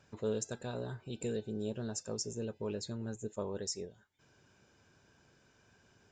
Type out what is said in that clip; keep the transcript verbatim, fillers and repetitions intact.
fue destacada y que definieron las causas de la población más desfavorecida.